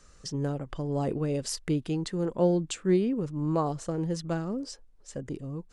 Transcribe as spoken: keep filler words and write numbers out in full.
"It's not a polite way of speaking to an old tree with moss on his boughs," said the oak.